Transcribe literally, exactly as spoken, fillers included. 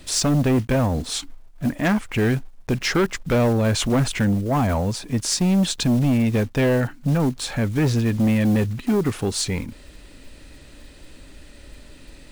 Sunday bells, and after the church bell last western wilds, it seems to me that their notes have visited me amid beautiful scene.